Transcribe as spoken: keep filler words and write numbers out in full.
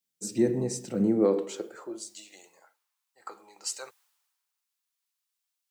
Zwiernie stroniły od przepychu zdziwienia, jak od niedostępnej